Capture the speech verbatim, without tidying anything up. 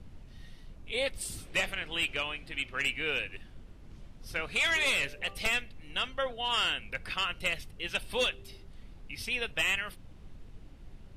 It's definitely going to be pretty good. So here it is, attempt number one. The contest is afoot. You see the banner?